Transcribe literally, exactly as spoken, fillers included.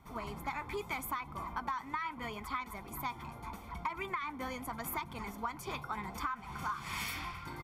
waves that repeat their cycle about nine billion times every second. Every nine billionths of a second is one tick on an atomic clock.